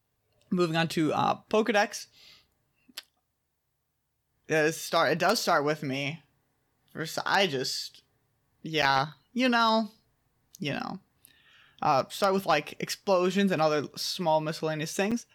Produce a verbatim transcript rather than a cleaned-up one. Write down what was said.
Moving on to uh, Pokedex. It, start, it does start with me. First, I just... Yeah, you know. You know. Uh, start with, like, explosions and other small miscellaneous things.